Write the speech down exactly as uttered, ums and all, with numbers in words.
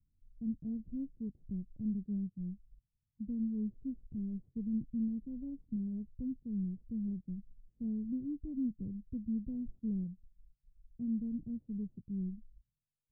and as her footsteps on the gravel, then raised his eyes with an ineffable smile of thankfulness to heaven for being permitted to be thus led, and then also disappeared.